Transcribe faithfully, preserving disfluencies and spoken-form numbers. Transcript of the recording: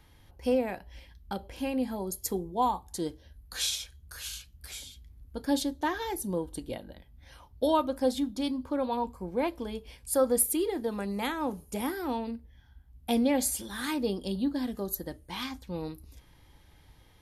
pair of pantyhose to walk to ksh, ksh, ksh, because your thighs move together. Or because you didn't put them on correctly, so the seat of them are now down and they're sliding and you got to go to the bathroom